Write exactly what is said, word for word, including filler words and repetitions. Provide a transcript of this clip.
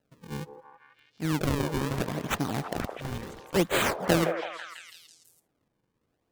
It's not like that. Like, the